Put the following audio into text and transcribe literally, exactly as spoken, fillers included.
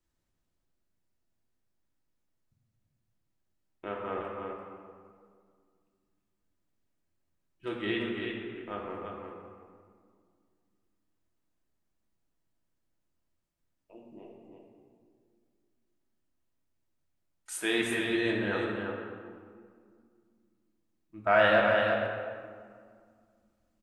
Aham, aham. Joguei, joguei. Aham, aham. Uhum, uhum. Sei, sei, lembro, lembro. Da época.